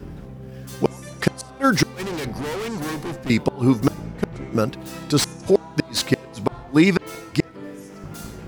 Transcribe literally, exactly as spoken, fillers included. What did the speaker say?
Well, consider joining a growing group of people who've made a commitment to support these kids by leaving